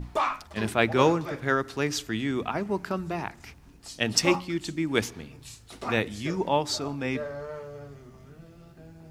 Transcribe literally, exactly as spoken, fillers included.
And if I go and prepare a place for you, I will come back and take you to be with me, that you also may